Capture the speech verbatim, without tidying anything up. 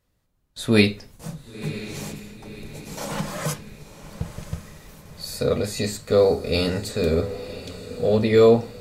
Sweet. So let's just go into audio.